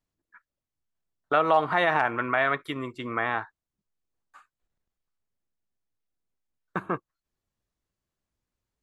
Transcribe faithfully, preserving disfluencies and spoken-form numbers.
แล้วลองให้อาหารมันไหมมันกินจริงๆไหมอ่ะ